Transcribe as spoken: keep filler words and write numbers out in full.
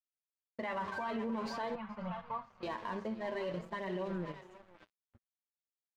Trabajó algunos años en Escocia antes de regresar a Londres.